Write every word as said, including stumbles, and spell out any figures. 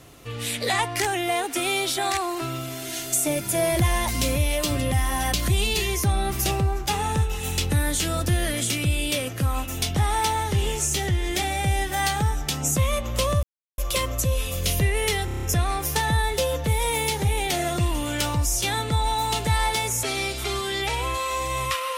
La colère des gens, c'était l'année où la prison tomba. Un jour de juillet quand Paris se leva. Ces pauvres captifs furent enfin libérés, où l'ancien monde allait s'écrouler.